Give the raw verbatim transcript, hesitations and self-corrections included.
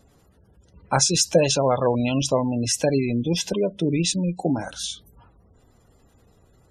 Assisteix a les reunions del Ministeri d'Indústria, Turisme i Comerç.